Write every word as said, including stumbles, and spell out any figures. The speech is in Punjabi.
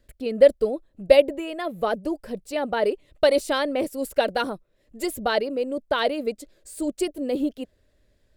ਕੇਂਦਰ ਤੋਂ ਬੈੱਡ ਦੇ ਇਹਨਾਂ ਵਾਧੂ ਖ਼ਰਚਿਆਂ ਬਾਰੇ ਪਰੇਸ਼ਾਨ ਮਹਿਸੂਸ ਕਰਦਾ ਹਾਂ ਜਿਸ ਬਾਰੇ ਮੈਨੂੰ ਤਾਰੇ ਵਿੱਚ ਸੂਚਿਤ ਨਹੀਂ ਕੀ